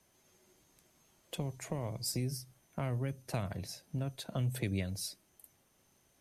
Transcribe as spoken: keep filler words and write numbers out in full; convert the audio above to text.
Tortoises are reptiles, not amphibians.